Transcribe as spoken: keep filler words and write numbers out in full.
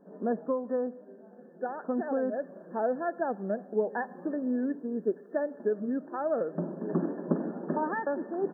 Miz Goldie, start conclude. telling us how her government will actually use these extensive new powers. I have to say